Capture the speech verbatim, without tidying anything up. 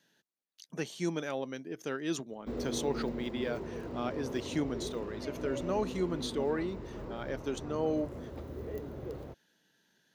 the human element, if there is one, to social media uh, is the human stories. If there's no human story, uh, if there's no